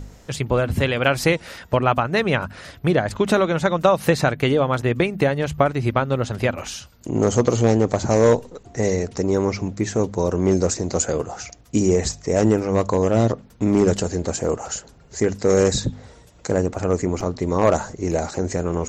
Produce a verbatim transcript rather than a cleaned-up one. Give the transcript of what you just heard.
sin poder celebrarse por la pandemia. Mira, escucha lo que nos ha contado César, que lleva más de veinte años participando en los encierros. Nosotros el año pasado eh, teníamos un piso por mil doscientos euros y este año nos va a cobrar mil ochocientos euros. Cierto es que el año pasado lo hicimos a última hora y la agencia no nos